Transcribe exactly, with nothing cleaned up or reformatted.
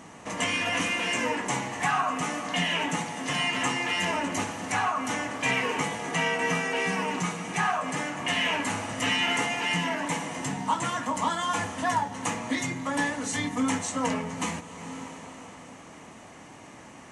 Store.